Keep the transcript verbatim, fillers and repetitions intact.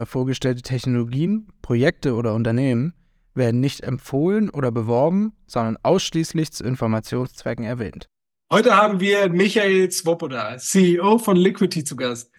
vorgestellte Technologien, Projekte oder Unternehmen werden nicht empfohlen oder beworben, sondern ausschließlich zu Informationszwecken erwähnt. Heute haben wir Michael Svoboda, C E O von Liquity, zu Gast.